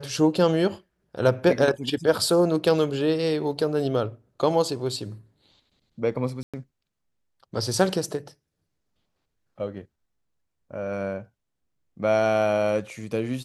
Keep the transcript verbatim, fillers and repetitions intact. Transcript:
touché aucun mur, elle a, pe- Mais elle comment a c'est touché possible? personne, aucun objet, aucun animal. Comment c'est possible? Bah, comment c'est possible? Bah, c'est ça le casse-tête. Ah, ok. Euh, Bah, tu t'as juste